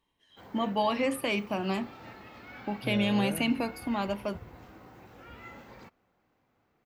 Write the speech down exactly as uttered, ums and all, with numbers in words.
Uma boa receita, né? Porque minha mãe É, sempre foi acostumada a fazer